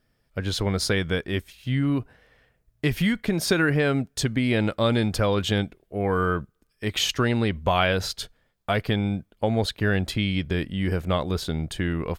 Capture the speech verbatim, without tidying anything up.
I just want to say that if you if you consider him to be an unintelligent or extremely biased, I can almost guarantee that you have not listened to a